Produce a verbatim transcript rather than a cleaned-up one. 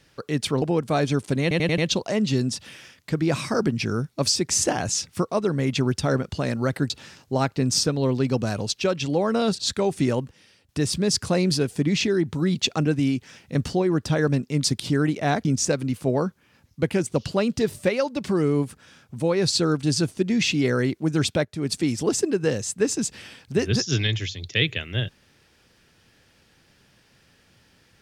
Its robo-advisor financial engines could be a harbinger of success for other major retirement plan records locked in similar legal battles. Judge Lorna Schofield dismissed claims of fiduciary breach under the Employee Retirement Insecurity Act nineteen seventy-four because the plaintiff failed to prove Voya served as a fiduciary with respect to its fees. Listen to this. This is th- this is an interesting take on this.